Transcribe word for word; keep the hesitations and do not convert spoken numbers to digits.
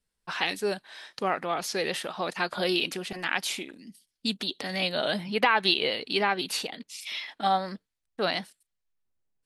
孩子多少多少岁的时候，他可以就是拿取一笔的那个一大笔一大笔钱。嗯，对。